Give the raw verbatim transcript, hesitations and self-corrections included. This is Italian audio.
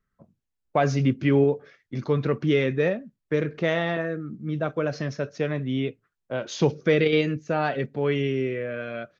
quasi di più il contropiede, perché mi dà quella sensazione di eh, sofferenza e poi eh,